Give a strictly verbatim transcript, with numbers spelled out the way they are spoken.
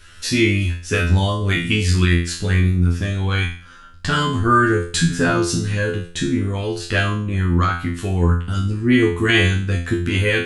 "See," said Longleat, easily explaining the thing away. "Tom heard of two thousand head of two-year-olds down near Rocky Ford on the Rio Grande that could be had